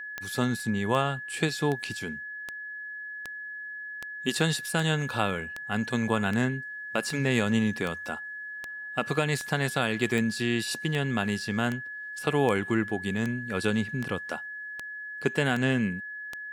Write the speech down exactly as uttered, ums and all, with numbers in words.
우선순위와 최소 기준. 이천십사 년 가을, 안톤과 나는 마침내 연인이 되었다. 아프가니스탄에서 알게 된 지 십이 년 만이지만 서로 얼굴 보기는 여전히 힘들었다. 그때 나는